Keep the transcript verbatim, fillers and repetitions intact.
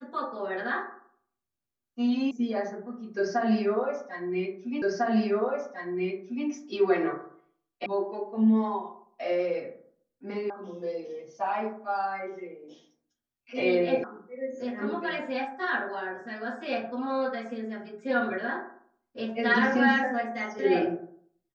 poco, ¿verdad? Sí, sí, hace poquito salió, está en Netflix, salió, está en Netflix y bueno, un poco como eh, medio, como medio de sci-fi, de, Sí, eh, es, es como interesante. parecía Star Wars, algo así, es como de ciencia ficción, ¿verdad? Es de Star Wars o ciencia Star Trek. ficción.